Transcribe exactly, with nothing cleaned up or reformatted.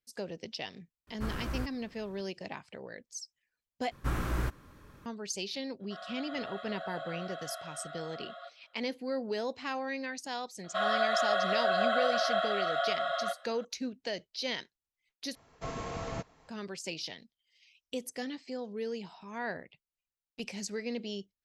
go to the gym. And I think I'm going to feel really good afterwards. But conversation, we can't even open up our brain to this possibility. And if we're willpowering ourselves and telling ourselves, no, you really should go to the gym, just go to the gym, just conversation, it's going to feel really hard because we're going to be